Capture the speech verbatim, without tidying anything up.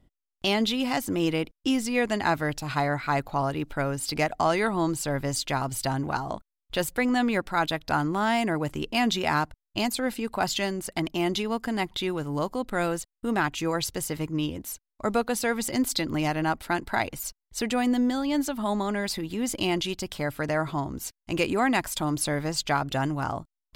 Angie has made it easier than ever to hire high-quality pros to get all your home service jobs done well. Just bring them your project online or with the Angie app, answer a few questions, and Angie will connect you with local pros who match your specific needs. Or book a service instantly at an upfront price. So join the millions of homeowners who use Angie to care for their homes and get your next home service job done well.